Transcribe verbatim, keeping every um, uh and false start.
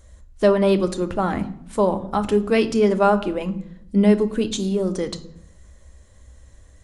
though unable to reply, for, after a great deal of arguing, the noble creature yielded.